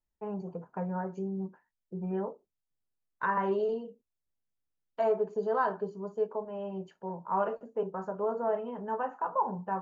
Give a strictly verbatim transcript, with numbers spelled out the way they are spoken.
Entende? Tem que ficar geladinho, entendeu? Aí, é, tem que ser gelado, porque se você comer, tipo, a hora que você passar duas horinhas, não vai ficar bom, tá?